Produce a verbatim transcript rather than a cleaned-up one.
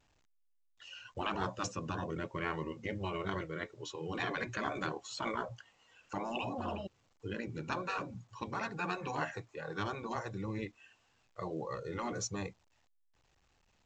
ونبعت ناس تتدرب هناك ونعمل ونجيب ونعمل مراكب ونعمل الكلام ده، وخصوصا فالموضوع غريب جدا. ده خد بالك ده بند واحد، يعني ده بند واحد اللي هو ايه، او اللي هو الاسماك.